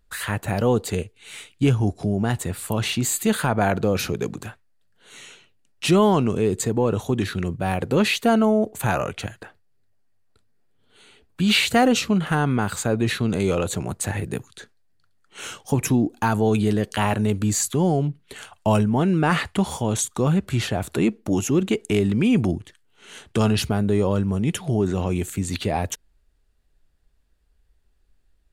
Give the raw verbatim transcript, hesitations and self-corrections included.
خطرات یه حکومت فاشیستی خبردار شده بودن. جان و اعتبار خودشونو برداشتن و فرار کردن. بیشترشون هم مقصدشون ایالات متحده بود. خب تو اوایل قرن بیستم آلمان مهد و خاستگاه پیشرفت‌های بزرگ علمی بود. دانشمندای آلمانی تو حوزه‌های فیزیک اتم